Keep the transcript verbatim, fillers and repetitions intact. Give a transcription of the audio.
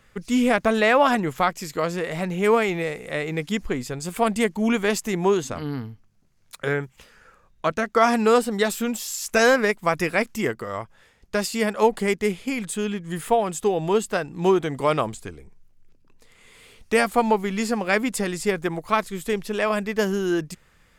De her, der laver han jo faktisk også, han hæver en af energipriserne, så får han de her gule veste imod sig. Mm. Øh, og der gør han noget, som jeg synes stadigvæk var det rigtige at gøre. Der siger han, okay, det er helt tydeligt, vi får en stor modstand mod den grønne omstilling. Derfor må vi ligesom revitalisere det demokratiske system, så laver han det, der hedder